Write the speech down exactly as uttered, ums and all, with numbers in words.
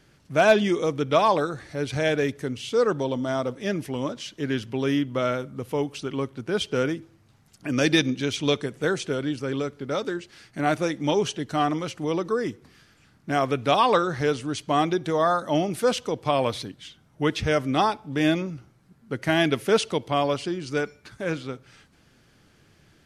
Value of the dollar has had a considerable amount of influence, it is believed by the folks that looked at this study. And they didn't just look at their studies, they looked at others, and I think most economists will agree. Now, the dollar has responded to our own fiscal policies, which have not been the kind of fiscal policies that, as a